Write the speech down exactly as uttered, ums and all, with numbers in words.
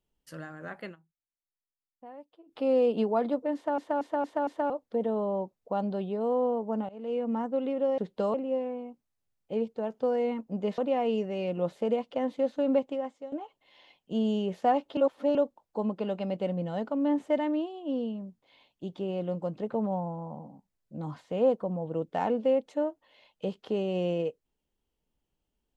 Eso la verdad que no. ¿Sabes qué? Que igual yo pensaba, pensaba, pensaba, pensaba, pero cuando yo, bueno, he leído más de un libro de su historia, he visto harto de, de historia y de lo serias que han sido sus investigaciones, y sabes que lo fue lo- como que lo que me terminó de convencer a mí y, y que lo encontré como, no sé, como brutal de hecho, es que